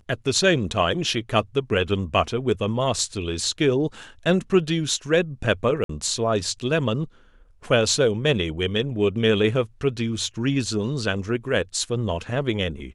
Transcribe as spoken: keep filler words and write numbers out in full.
At the same time, she cut the bread and butter with a masterly skill, and produced red pepper and sliced lemon, where so many women would merely have produced reasons and regrets for not having any.